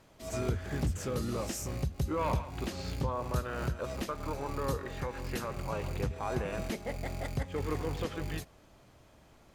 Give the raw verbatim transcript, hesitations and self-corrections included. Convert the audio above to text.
hinterlassen. Ja, das war meine erste Battle-Runde. Ich hoffe, sie hat euch gefallen. Ich hoffe, du kommst auf den Beat.